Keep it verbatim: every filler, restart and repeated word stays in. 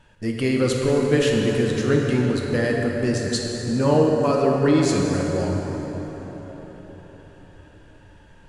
They gave us prohibition because drinking was bad for business. No other reason, Redwall.